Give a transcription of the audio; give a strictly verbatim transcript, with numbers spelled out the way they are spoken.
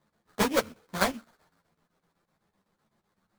They wouldn't, right?